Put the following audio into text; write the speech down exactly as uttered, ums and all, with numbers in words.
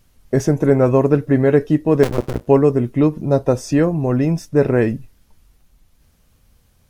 Es entrenador del primer equipo de waterpolo del Club Natació Molins de Rei.